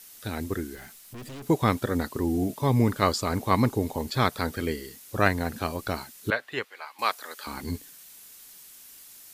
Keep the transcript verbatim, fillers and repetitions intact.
ทหารเรือวิทยุเพื่อความตระหนักรู้ข้อมูลข่าวสารความมั่นคงของชาติทางทะเลรายงานข่าวอากาศและเทียบเวลามาตรฐาน